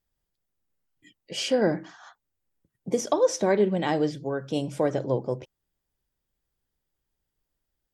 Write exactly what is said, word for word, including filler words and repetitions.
Sure. This all started when I was working for that local